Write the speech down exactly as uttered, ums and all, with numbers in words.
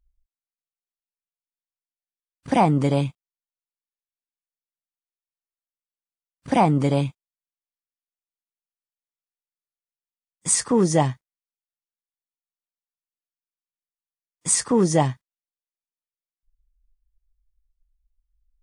Prendere. Prendere. Scusa. Scusa.